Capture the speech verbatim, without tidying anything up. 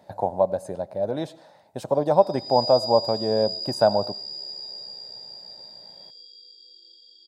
konva beszélek erről is. És akkor ugye a hatodik pont az volt, hogy kiszámoltuk